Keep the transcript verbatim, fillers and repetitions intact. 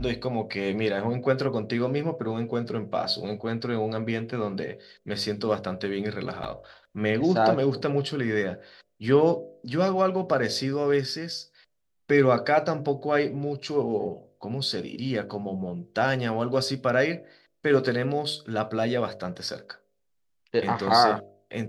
es como que, mira, es un encuentro contigo mismo, pero un encuentro en paz, un encuentro en un ambiente donde me siento bastante bien y relajado. Me gusta, me gusta Exacto. mucho la idea. Yo, yo hago algo parecido a veces, pero acá tampoco hay mucho, ¿cómo se diría? Como montaña o algo así para ir, pero tenemos la playa bastante cerca. Eh, Entonces, Ajá.